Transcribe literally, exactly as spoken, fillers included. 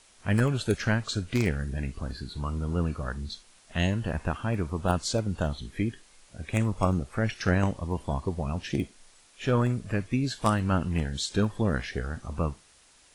I noticed the tracks of deer in many places among the lily gardens, and at the height of about seven thousand feet, I came upon the fresh trail of a flock of wild sheep, showing that these fine mountaineers still flourish here above